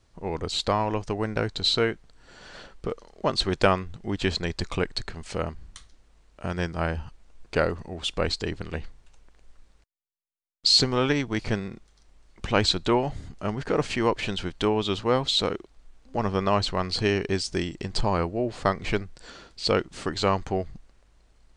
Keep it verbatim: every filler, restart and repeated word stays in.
or the style of the window to suit. But once we're done, we just need to click to confirm, and then they go all spaced evenly. Similarly, we can place a door, and we've got a few options with doors as well. So one of the nice ones here is the entire wall function. So for example,